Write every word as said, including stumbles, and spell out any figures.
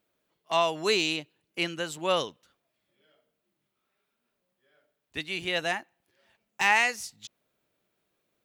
are we in this world? Did you hear that? As